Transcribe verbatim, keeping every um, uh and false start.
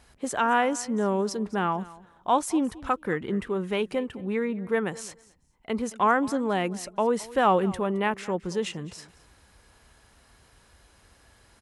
His eyes, nose, and mouth all seemed puckered into a vacant, wearied grimace, and his arms and legs always fell into unnatural positions.